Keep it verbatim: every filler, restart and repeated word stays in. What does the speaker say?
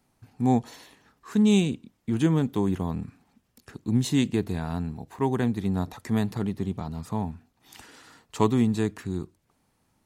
뭐 흔히 요즘은 또 이런 그 음식에 대한 뭐 프로그램들이나 다큐멘터리들이 많아서 저도 이제 그